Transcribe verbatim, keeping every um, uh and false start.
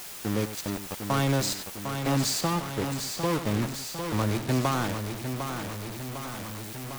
Selecting the finest and softest clothing money can buy.